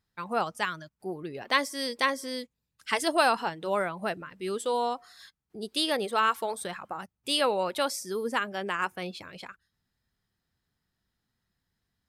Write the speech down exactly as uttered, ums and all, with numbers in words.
人会有这样的顾虑啊，但是但是还是会有很多人会买。比如说你第一个你说它风水好不好，第一个我就实物上跟大家分享一下，